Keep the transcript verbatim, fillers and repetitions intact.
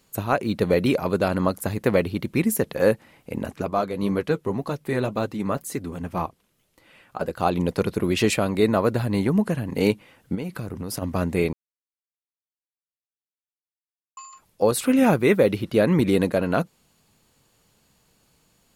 සහ ඊට වැඩි අවදානමක් සහිත වැඩිහිටි පිරිසට එන්නත් ලබා ගැනීමට ප්‍රමුඛත්වය ලබා දීමත් සිදුවනවා. අද කාලින තොරතුරු විශේෂාංගයෙන් අවධානය යොමු කරන්නේ මේ කරුණු සම්බන්ධයෙන්. ඕස්ට්‍රේලියාවේ වැඩිහිටියන් මිලියන ගණනක්